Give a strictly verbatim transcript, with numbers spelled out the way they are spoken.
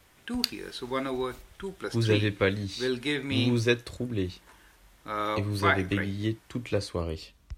two here. So one over two plus Vous avez pâli, will give me, vous vous êtes troublé, uh, et vous five, avez bégayé right? toute la soirée.